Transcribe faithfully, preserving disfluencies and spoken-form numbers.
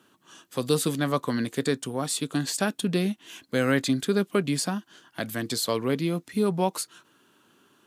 For those who've never communicated to us, you can start today by writing to the producer, Adventist World Radio, P O Box